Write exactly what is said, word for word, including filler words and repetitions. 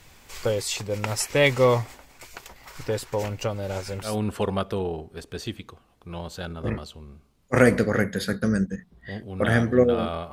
To jest siedemnastego i to jest połączone razem z... A un formato específico, no sea nada más un... Correcto, correcto, exactamente. Una, Por ejemplo... Una...